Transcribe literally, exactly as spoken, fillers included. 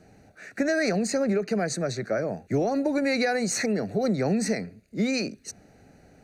근데 왜 영생을 이렇게 말씀하실까요? 요한복음이 얘기하는 이 생명 혹은 영생, 이